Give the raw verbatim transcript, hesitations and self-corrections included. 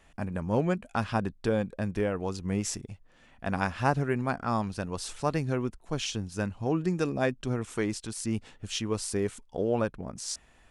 And in a moment I had it turned, and there was Maisie. And I had her in my arms and was flooding her with questions, then holding the light to her face to see if she was safe all at once.